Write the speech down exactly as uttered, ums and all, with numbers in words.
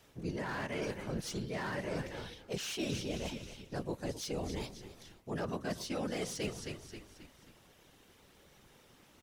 guidare, consigliare e scegliere la vocazione, una vocazione se